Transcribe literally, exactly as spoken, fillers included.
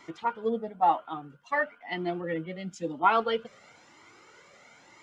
to talk a little bit about um, the park, and then we're going to get into the wildlife